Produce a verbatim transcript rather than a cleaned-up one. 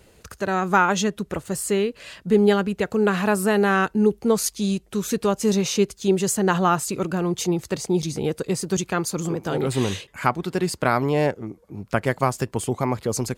která váže tu profesi, by měla být jako nahrazena nutností tu situaci řešit tím, že se nahlásí orgánům činným v trestních řízení. Je to, jestli to říkám srozumitelně. Rozumím. Chápu to tedy správně, tak jak vás teď poslouchám a chtěl jsem se